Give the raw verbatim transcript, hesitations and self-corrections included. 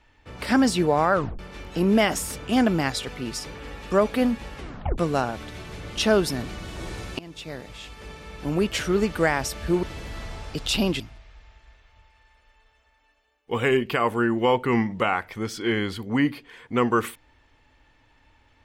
Come as you are, a mess and a masterpiece, broken, beloved, chosen, and cherished. When we truly grasp who it changes. Well, hey, Calvary, welcome back. This is week number